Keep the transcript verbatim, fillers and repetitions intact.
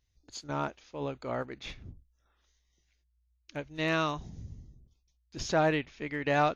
It's not full of garbage. I've now decided, figured out